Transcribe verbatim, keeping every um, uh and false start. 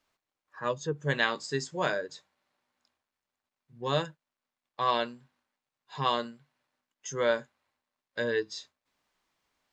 How to pronounce this word? W, un, hun, dr, ed.